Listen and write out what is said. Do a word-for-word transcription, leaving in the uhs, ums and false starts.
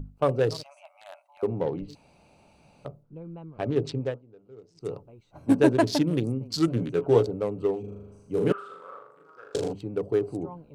放在心里面有某一些还没有清干净的垃圾，你在这个心灵之旅的过程当中，有没有重新的恢复